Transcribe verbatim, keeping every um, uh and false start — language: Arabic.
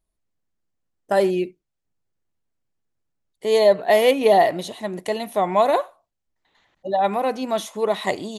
طيب، هي يبقى هي مش احنا بنتكلم في عمارة؟ العمارة دي مشهورة حقيقي